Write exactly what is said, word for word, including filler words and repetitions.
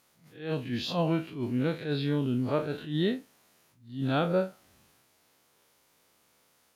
perdu sans retour une occasion de nous rapatrier, dit Nab.